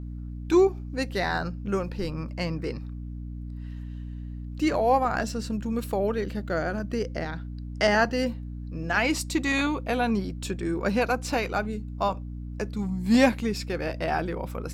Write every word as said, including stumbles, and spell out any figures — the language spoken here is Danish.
Du vil gerne låne penge af en ven. De overvejelser, som du med fordel kan gøre dig, det er, er det nice to do eller need to do? Og her der taler vi om, at du virkelig skal være ærlig over for dig.